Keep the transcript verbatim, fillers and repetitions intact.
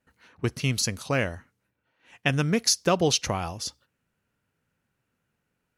with Team Sinclair, and the mixed doubles trials